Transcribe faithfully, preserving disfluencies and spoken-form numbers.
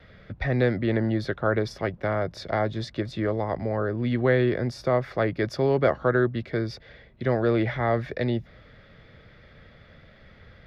a pendant, being a music artist like that uh, just gives you a lot more leeway and stuff. Like, it's a little bit harder because you don't really have any